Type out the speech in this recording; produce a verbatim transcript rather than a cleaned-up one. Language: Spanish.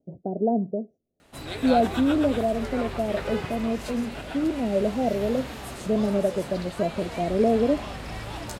parlantes, y allí lograron colocar esta nota encima de los árboles, de manera que cuando se acercara el ogro,